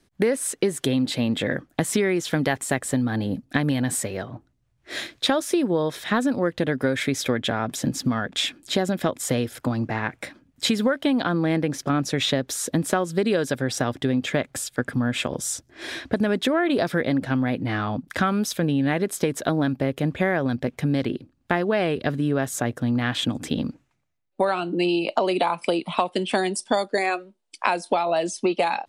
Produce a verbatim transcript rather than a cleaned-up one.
This is Game Changer, a series from Death, Sex, and Money. I'm Anna Sale. Chelsea Wolfe hasn't worked at her grocery store job since March. She hasn't felt safe going back. She's working on landing sponsorships and sells videos of herself doing tricks for commercials. But the majority of her income right now comes from the United States Olympic and Paralympic Committee by way of the U S Cycling National Team. We're on the Elite Athlete Health Insurance Program, as well as we get